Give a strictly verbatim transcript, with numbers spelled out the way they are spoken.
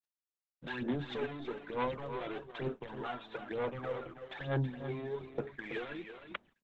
When you say the garden that it took the last garden ten years to create?